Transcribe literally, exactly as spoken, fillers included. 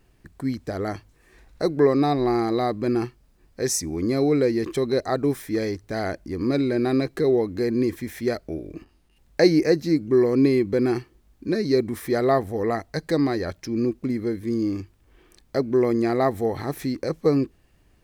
kui ta la, egblɔ na lã la bena esi wònye wole ye tsɔ ge aɖo fiae ta yemele naneke wɔ ge nɛ fifia o. Eyi edzi gblɔ nɛ bena ne yeɖu fia la vɔ la, ekema yeatu nu kplii vevie. Egblɔ nya la vɔ hafi eƒe